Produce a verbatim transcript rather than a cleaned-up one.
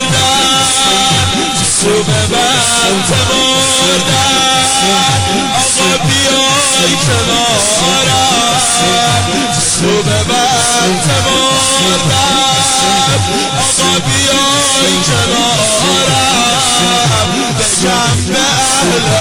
جسو به وقت مردن آقا بیای کنارم جسو به وقت مردن آقا بیای کنارم بگم به اهل